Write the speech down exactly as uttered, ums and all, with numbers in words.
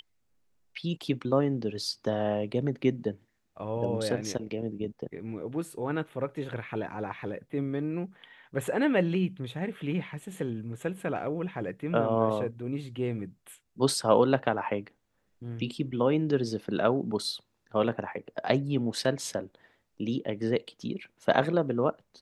بيكي بلايندرز ده جامد جدا. ده اه يعني، مسلسل جامد جدا. م- بص، وانا اتفرجتش غير حلقة على حلقتين منه، بس انا مليت مش عارف ليه، حاسس المسلسل اول حلقتين ما ما اه شدونيش جامد. بص هقول لك على حاجة. مم. بيكي بلايندرز في الأول، بص هقول لك على حاجة. أي مسلسل ليه أجزاء كتير في أغلب الوقت